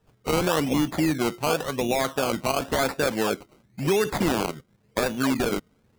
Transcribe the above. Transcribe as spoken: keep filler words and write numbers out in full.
and on YouTube. We're part of the Locked On Podcast Network, your team every day.